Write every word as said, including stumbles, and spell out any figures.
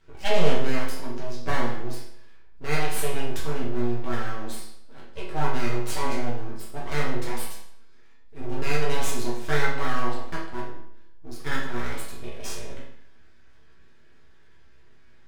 Anyway, maps with these bones, ninety-seven and twenty million browns, equal amount of tones, were analyzed, and the denominations of five browns upward was analyzed to be acid.